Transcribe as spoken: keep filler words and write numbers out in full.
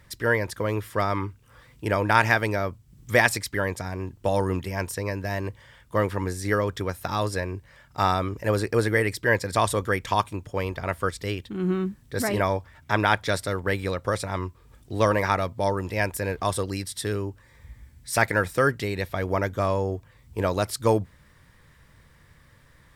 experience going from, you know, not having a vast experience on ballroom dancing and then going from a zero to a thousand. Um, and it was it was a great experience. And it's also a great talking point on a first date. Mm-hmm. Just, right. you know, I'm not just a regular person. I'm learning how to ballroom dance. And it also leads to second or third date if I want to go, you know, let's go